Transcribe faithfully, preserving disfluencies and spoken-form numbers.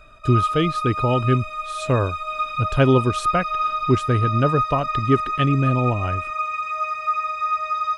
To his face they called him Sir, a title of respect which they had never thought to give to any man alive.